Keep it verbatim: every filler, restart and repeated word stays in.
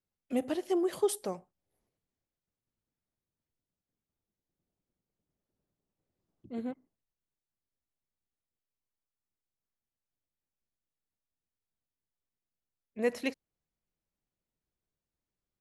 Me parece muy justo. Ujú. Netflix.